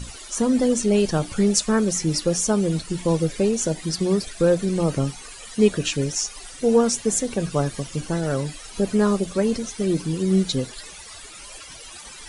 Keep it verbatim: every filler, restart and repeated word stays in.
Some days later Prince Rameses was summoned before the face of his most worthy mother, Nikotris, who was the second wife of the pharaoh, but now the greatest lady in Egypt.